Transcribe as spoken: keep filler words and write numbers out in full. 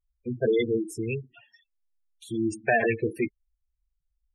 emprego, assim, que esperem que eu fique